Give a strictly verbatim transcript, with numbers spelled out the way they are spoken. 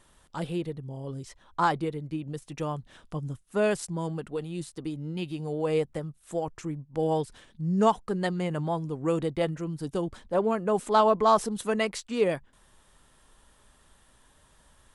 I hated him always. I did indeed, Mister John, from the first moment when he used to be nigging away at them fortry balls, knocking them in among the rhododendrons as though there weren't no flower blossoms for next year.